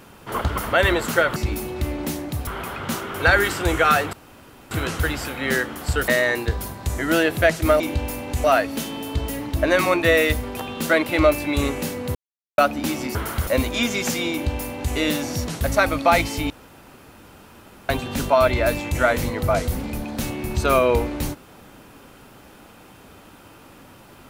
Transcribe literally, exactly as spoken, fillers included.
My name is Trevor, and I recently got into a pretty severe surgery, and it really affected my life. And then one day, a friend came up to me about the Easy Seat. And the Easy Seat is a type of bike seat that aligns with your body as you're driving your bike. So